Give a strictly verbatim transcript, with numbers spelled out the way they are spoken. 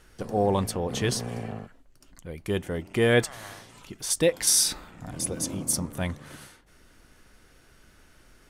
They're all on torches. Very good, very good. Keep the sticks. Right, so let's eat something.